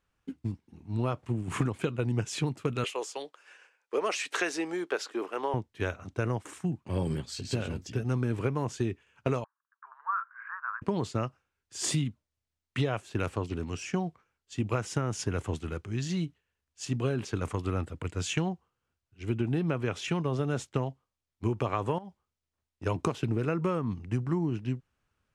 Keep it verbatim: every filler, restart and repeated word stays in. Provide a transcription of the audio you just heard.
M moi, pou voulant faire de l'animation, toi de la chanson, vraiment, je suis très ému parce que vraiment, tu as un talent fou. Oh merci, c'est gentil. Non mais vraiment, c'est alors pour moi, j'ai la réponse, hein. Si Piaf, c'est la force de l'émotion, si Brassens, c'est la force de la poésie, si Brel, c'est la force de l'interprétation, je vais donner ma version dans un instant. Mais auparavant, il y a encore ce nouvel album, du blues, du